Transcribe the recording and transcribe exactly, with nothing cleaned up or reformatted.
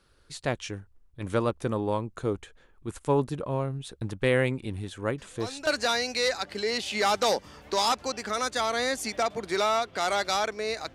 stature, enveloped in a long coat, with folded arms and bearing in his right fist. अंदर जाएंगे अखिलेश यादव, तो आपको दिखाना चाह रहे हैं सीतापुर जिला कारागार में